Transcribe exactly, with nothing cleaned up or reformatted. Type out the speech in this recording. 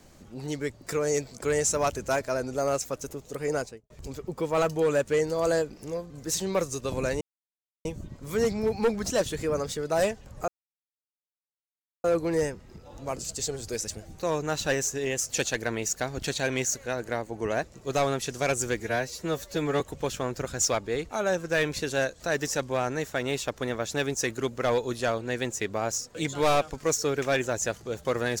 Niby krojenie, krojenie sałaty, tak, ale dla nas facetów trochę inaczej. U Kowala było lepiej, no ale no, jesteśmy bardzo zadowoleni. Wynik mógł być lepszy, chyba nam się wydaje, ale ogólnie bardzo się cieszymy, że tu jesteśmy. To nasza jest, jest trzecia gra miejska, trzecia miejska gra w ogóle. Udało nam się dwa razy wygrać, no w tym roku poszło nam trochę słabiej, ale wydaje mi się, że ta edycja była najfajniejsza, ponieważ najwięcej grup brało udział, najwięcej baz i była po prostu rywalizacja w, w porównaniu z